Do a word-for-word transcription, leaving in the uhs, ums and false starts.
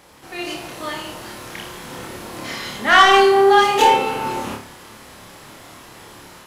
Pretty plain. And I like it.